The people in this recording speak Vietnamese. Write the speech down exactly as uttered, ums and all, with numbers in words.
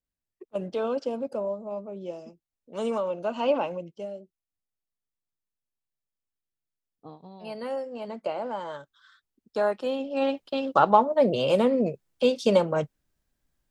Mình chưa chơi pickleball bao giờ, nhưng mà mình có thấy bạn mình chơi. Ồ. Nghe nó nghe nó kể là chơi cái cái cái quả bóng nó nhẹ, nó cái khi nào mà